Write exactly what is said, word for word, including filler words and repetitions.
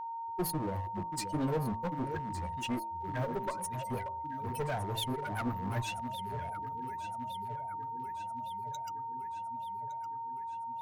kusurwa da cikin launin kwakwa da jiki guda uku a tsakiya dauke da wasu alamar mashi